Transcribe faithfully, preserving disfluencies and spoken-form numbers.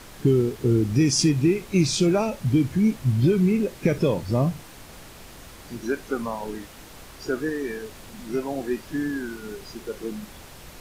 que euh, décédé, et cela depuis deux mille quatorze. Hein. Exactement, oui. Vous savez, nous avons vécu euh, cet après-midi